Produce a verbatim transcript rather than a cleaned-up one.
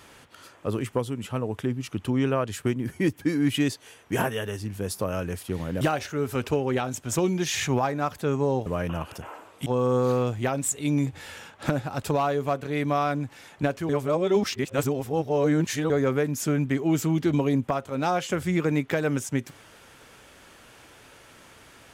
Also ich persönlich habe auch klebisch getuelt, ich weiß nicht, wie es bei euch ist. Wie hat ja der Silvester erlebt, Junge? Ja, ich glaube, für Tore ganz besonders. Weihnachten war. Weihnachten. Äh, ganz eng. Atwaie war Drehmann. Natürlich auf der Luft. Das ist auch auch ein Schiller. Ja, wenn es bei uns immer in Patronage feiern, ich kann es mit